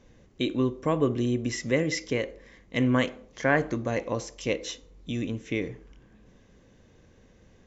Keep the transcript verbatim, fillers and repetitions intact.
it will probably be very scared and might try to bite or scratch you in fear